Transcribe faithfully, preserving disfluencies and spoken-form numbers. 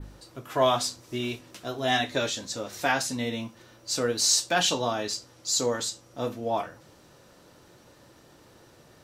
across the Atlantic Ocean. So a fascinating sort of specialized source of water.